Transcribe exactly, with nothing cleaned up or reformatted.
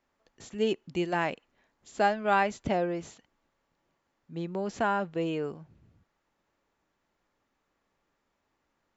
Sleep Delight Sunrise Terrace Mimosa Vale